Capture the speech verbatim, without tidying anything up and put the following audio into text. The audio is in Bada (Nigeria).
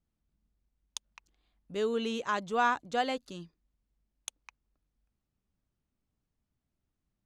Ɓeuli ajwa joleki.